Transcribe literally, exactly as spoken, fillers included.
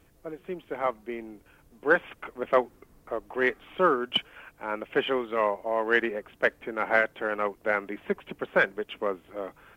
Well, it seems to have been brisk without a great surge, and officials are already expecting a higher turnout than the sixty percent, which was uh,